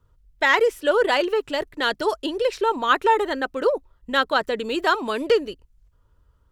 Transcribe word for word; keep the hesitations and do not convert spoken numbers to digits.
పారిస్లో railway clerk నాతో ఇంగ్లీష్లో మాట్లాడనన్నప్పుడు నాకు అతడి మీద మండింది.